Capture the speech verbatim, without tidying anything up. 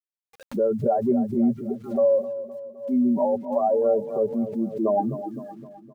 The dragon breathed a stream of fire thirty feet long.